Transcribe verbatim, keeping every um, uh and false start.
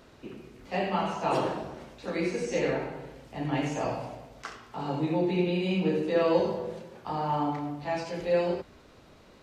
Ted Mostow, Teresa Sarah, and myself. Uh, we will be meeting with Phil, um, Pastor Phil,